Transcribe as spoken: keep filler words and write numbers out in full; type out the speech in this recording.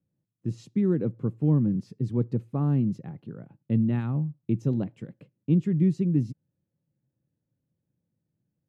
The spirit of performance is what defines Acura, and now it's electric. Introducing the Z